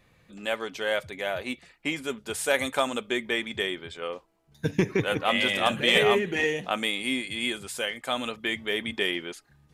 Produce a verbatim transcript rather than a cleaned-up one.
never draft a guy. He he's the the second coming of Big Baby Davis, yo. That, I'm just I'm being I'm, I mean he he is the second coming of Big Baby Davis.